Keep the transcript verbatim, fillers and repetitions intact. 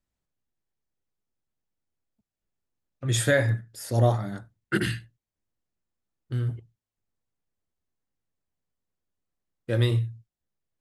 مش فاهم الصراحة يعني. مم. جميل.